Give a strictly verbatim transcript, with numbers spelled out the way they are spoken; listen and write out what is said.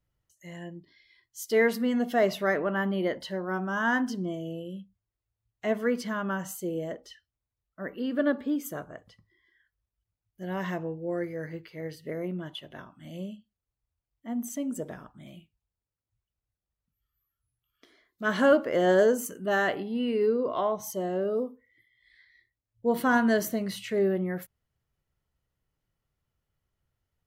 and stares me in the face right when I need it to remind me every time I see it, or even a piece of it, that I have a warrior who cares very much about me and sings about me. My hope is that you also will find those things true in your